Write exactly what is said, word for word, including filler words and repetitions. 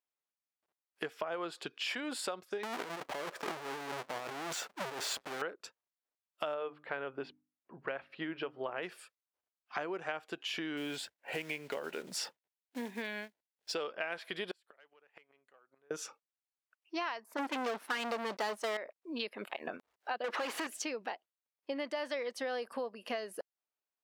if I was to choose something in the park that really embodies the spirit of kind of this refuge of life, I would have to choose hanging gardens. Mm-hmm. So, Ash, could you describe what a hanging garden is? Yeah, it's something you'll find in the desert. You can find them other places too, but in the desert, it's really cool because